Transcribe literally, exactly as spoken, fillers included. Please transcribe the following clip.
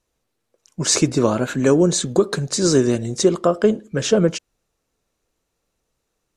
Ur skiddibeɣ ara fell-awen seg wakken d tiẓidanin tileqqaqin maca mačči.